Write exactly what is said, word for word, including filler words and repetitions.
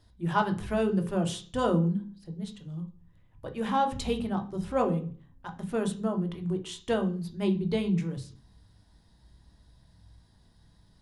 You haven't thrown the first stone, said Mister Mole, but you have taken up the throwing at the first moment in which stones may be dangerous.